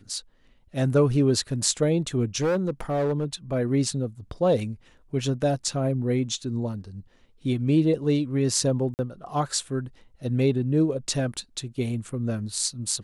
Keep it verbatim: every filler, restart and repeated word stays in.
and though he was constrained to adjourn the Parliament by reason of the plague, which at that time raged in London, he immediately reassembled them at Oxford and made a new attempt to gain from them some support.